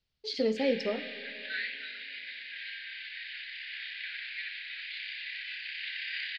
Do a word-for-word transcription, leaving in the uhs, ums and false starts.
Je dirais ça et toi?